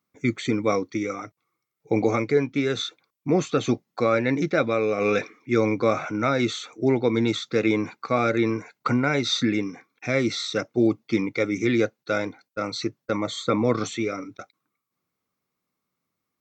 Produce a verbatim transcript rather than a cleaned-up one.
yksinvaltiaan. Onko hän kenties mustasukkainen Itävallalle, jonka naisulkoministerin Karin Knaislin häissä Putin kävi hiljattain tanssittamassa morsianta?